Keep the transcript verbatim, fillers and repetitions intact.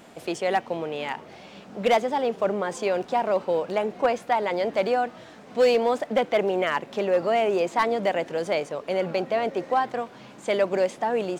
beneficio de la comunidad. Gracias a la información que arrojó la encuesta del año anterior, pudimos determinar que luego de diez años de retroceso, en el veinte veinticuatro se logró estabilizar